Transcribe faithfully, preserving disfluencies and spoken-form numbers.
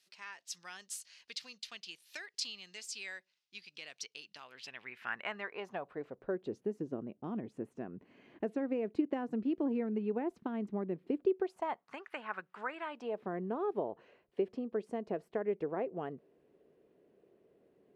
cats runts. Between twenty thirteen and this year, you could get up to eight dollars in a refund. And there is no proof of purchase. This is on the honor system. A survey of two thousand people here in the U S finds more than fifty percent think they have a great idea for a novel. fifteen percent have started to write one.